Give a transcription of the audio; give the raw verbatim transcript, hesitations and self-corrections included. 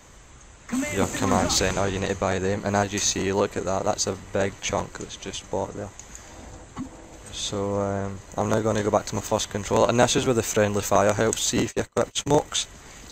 Your command saying, oh, you need to buy them, and as you see, look at that, that's a big chunk that's just bought there. So um, I'm now going to go back to my first controller, and this is where the friendly fire helps. See if you equip smokes,